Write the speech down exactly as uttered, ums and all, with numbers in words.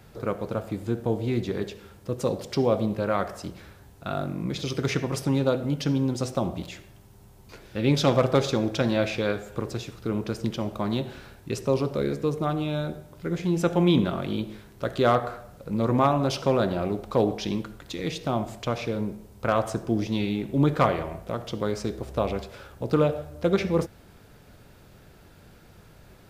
która potrafi wypowiedzieć to, co odczuła w interakcji. Myślę, że tego się po prostu nie da niczym innym zastąpić. Największą wartością uczenia się w procesie, w którym uczestniczą konie, jest to, że to jest doznanie, którego się nie zapomina i tak jak normalne szkolenia lub coaching gdzieś tam w czasie pracy później umykają, tak? Trzeba je sobie powtarzać. O tyle tego się po prostu